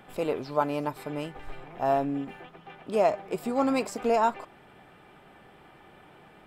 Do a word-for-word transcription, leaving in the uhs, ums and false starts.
I feel it was runny enough for me. Um, yeah, if you want to mix the glitter,